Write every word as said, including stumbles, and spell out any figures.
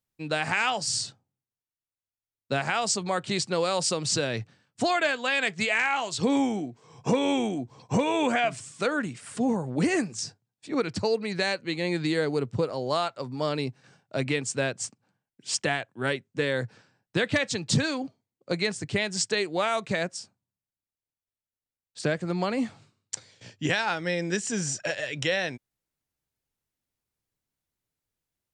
the house, the house of Marquise Noel. Some say Florida Atlantic, the Owls, who, who, who have thirty-four wins. If you would have told me that at the beginning of the year, I would have put a lot of money against that stat right there. They're catching two against the Kansas State Wildcats. Stacking the money. Yeah, I mean, this is uh, again.